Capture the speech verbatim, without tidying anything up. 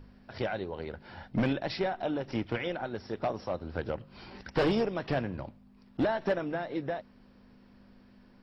أخي علي وغيره. من الأشياء التي تعين على الاستيقاظ صلاة الفجر تغيير مكان النوم. لا تنم نائدة